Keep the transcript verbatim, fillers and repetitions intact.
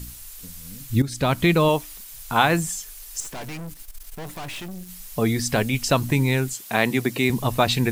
Mm-hmm. You started off as studying for fashion, or you studied something else and you became a fashion